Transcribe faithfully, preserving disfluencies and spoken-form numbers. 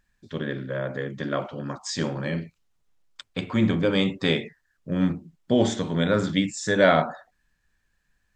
settore del- de- dell'automazione e quindi ovviamente un posto come la Svizzera